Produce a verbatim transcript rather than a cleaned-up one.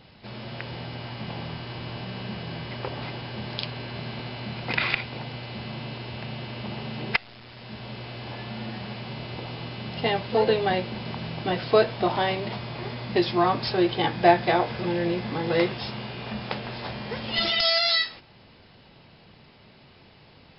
Okay, I'm folding my, my foot behind his rump so he can't back out from underneath my legs.